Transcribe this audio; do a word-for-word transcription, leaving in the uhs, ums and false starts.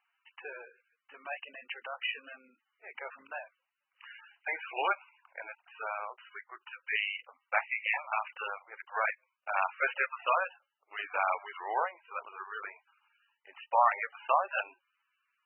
to to make an introduction and yeah, go from there. Thanks, Floyd. And it's uh, obviously good to be back again after we had a great uh, first episode with uh, with Roaring. So that was a really inspiring episode, and